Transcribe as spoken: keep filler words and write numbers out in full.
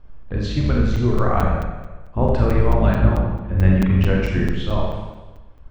As human as you or I, I'll tell you all I know, and then you can judge for yourself.